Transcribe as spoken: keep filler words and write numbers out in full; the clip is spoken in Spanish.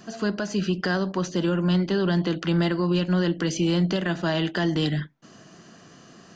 Fue pacificado posteriormente durante el primer gobierno del presidente Rafael Caldera.